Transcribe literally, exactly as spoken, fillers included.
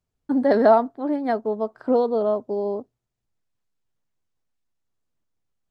근데 왜 안 뿌리냐고 막 그러더라고.